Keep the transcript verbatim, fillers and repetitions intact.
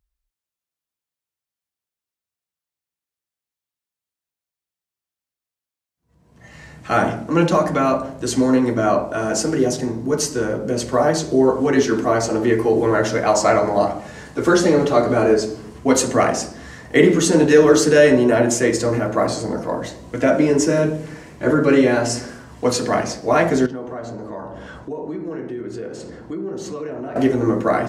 Hi, I'm going to talk about this morning about uh, somebody asking what's the best price or what is your price on a vehicle when we're actually outside on the lot. The first thing I'm going to talk about is what's the price. eighty percent of dealers today in the United States don't have prices on their cars. With that being said, everybody asks what's the price. Why? Because there's no price on the car. What we want to do is this. We want to slow down not giving them a price.